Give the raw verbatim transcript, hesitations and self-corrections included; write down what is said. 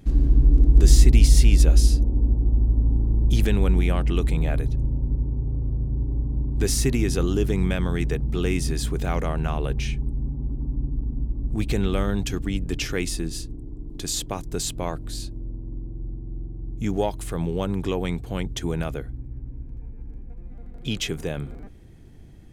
The city sees us, even when we aren't looking at it. The city is a living memory that blazes without our knowledge. We can learn to read the traces, to spot the sparks. You walk from one glowing point to another. Each of them